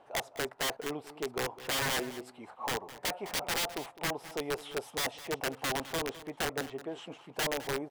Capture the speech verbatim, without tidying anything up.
w aspektach ludzkiego ciała i ludzkich chorób. Takich aparatów w Polsce jest szesnaście. Ten połączony szpital będzie pierwszym szpitalem województwa